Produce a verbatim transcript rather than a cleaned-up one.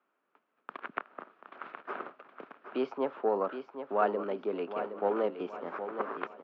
Песня Фоллар. Валим на гелике. Полная песня.